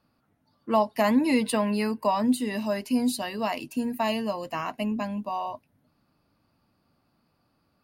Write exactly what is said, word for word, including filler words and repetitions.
落緊雨仲要趕住去天水圍天輝路打乒乓波